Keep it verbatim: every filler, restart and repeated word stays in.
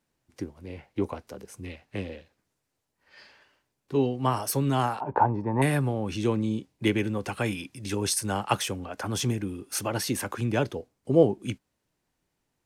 っていうのがね、良かったですね。ええ。と、まあ、そんな感じでね、もう非常にレベルの高い上質なアクションが楽しめる素晴らしい作品であると思う一